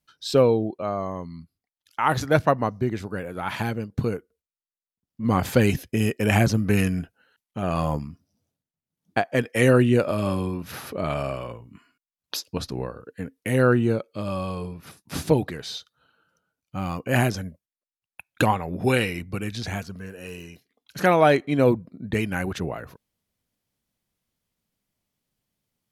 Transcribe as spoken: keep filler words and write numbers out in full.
So um, actually, that's probably my biggest regret is I haven't put my faith in, and it hasn't been um, an area of, uh, what's the word? An area of focus. Uh, it hasn't gone away, but it just hasn't been a, it's kind of like, you know, date night with your wife.